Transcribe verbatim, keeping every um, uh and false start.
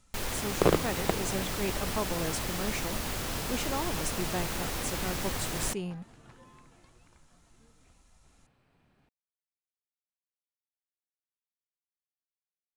Social credit is as great a bubble as commercial. We should all of us be bankrupts if our books were seen.